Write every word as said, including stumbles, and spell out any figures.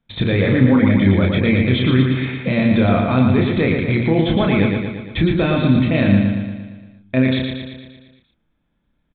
Today, every morning I do uh, Today in History, and uh, on this date, April twentieth, two thousand ten, an ex-